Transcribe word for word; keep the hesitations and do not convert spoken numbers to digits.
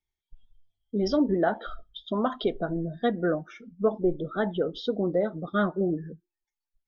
Les ambulacres sont marqués par une raie blanche bordée de radioles secondaires brun rouge.